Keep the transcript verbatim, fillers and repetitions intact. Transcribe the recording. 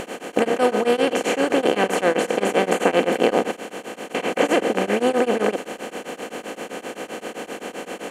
that the way to the answers is inside of you. Is it really, really